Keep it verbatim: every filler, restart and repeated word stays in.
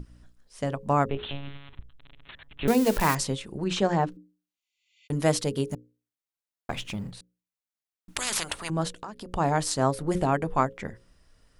instead of barbecue. During the passage, we shall have investigate the questions. At present, we must occupy ourselves with our departure.